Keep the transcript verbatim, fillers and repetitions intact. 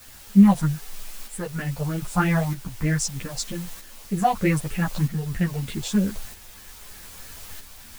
"Nothing," said Magdalen, firing at the bare suggestion, exactly as the captain had intended she should.